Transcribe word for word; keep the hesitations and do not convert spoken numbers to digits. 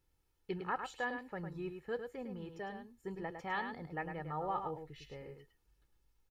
Im Abstand von je vierzehn Metern sind Laternen entlang der Mauer aufgestellt.